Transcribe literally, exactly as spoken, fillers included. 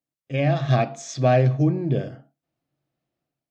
Er hat zwei Hunde.